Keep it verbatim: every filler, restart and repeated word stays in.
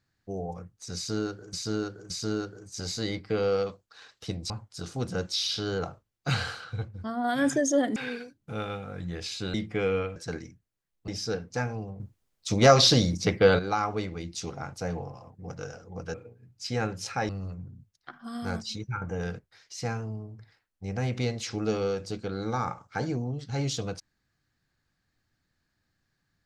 我只是是是只是一个品尝，只负责吃了。啊，那确实很呃，也是一个这里，你是这样，主要是以这个辣味为主啦，在我我的我的其他的菜，嗯，那啊。其他的像你那边除了这个辣，还有还有什么